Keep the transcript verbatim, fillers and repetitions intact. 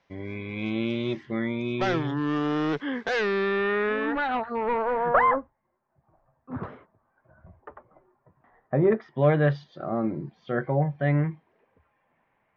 Have you explored this um circle thing?